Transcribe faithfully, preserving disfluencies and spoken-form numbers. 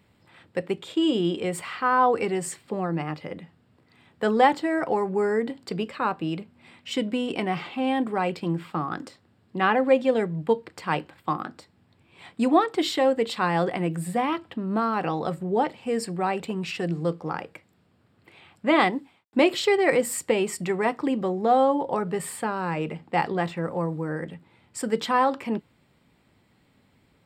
But the key is how it is formatted. The letter or word to be copied should be in a handwriting font, not a regular book-type font. You want to show the child an exact model of what his writing should look like. Then, make sure there is space directly below or beside that letter or word, so the child can